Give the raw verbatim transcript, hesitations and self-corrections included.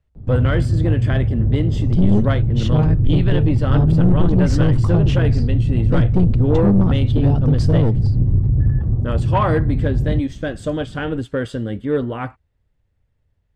But the narcissist is going to try to convince you that he's right in the moment. Even if he's one hundred percent wrong, it doesn't matter. He's still going to try to convince you that he's right. You're making a mistake. Now, it's hard because then you've spent so much time with this person, like you're locked